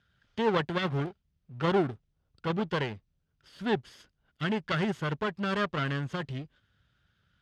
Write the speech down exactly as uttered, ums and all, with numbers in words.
ते वटवाघूळ, गरुड, कबुतरे, स्विफ्ट्स आणि काही सरपटणाऱ्या प्राण्यांसाठी